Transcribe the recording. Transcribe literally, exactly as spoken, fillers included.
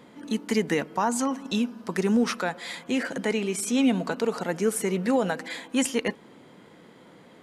и три дэ пазл, и погремушка. Их дарили семьям, у которых родился ребенок. Если это